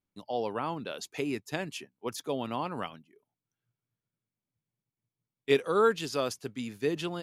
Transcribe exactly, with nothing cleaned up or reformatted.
all around us. Pay attention. What's going on around you? It urges us to be vigilant